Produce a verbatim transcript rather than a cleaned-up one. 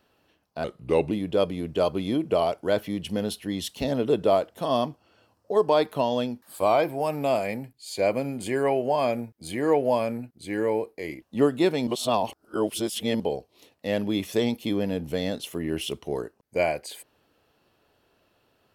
at w w w dot refuge ministries canada dot com or by calling five one nine, seven zero one, zero one zero eight. You're giving Gimbal, and we thank you in advance for your support. That's